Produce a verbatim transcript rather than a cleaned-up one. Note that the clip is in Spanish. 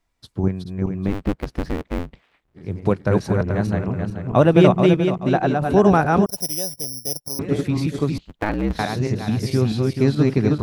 estuve en un médico que estés en, en Puerta de Zaragoza, ¿no? Ahora bien, ahora bien, la, la forma, ¿cómo referirías vender productos físicos, digitales, servicios, qué es lo que de